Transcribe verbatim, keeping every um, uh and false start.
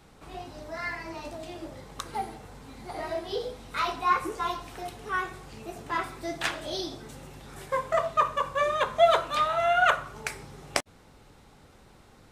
I just like this pasta, this pasta to eat.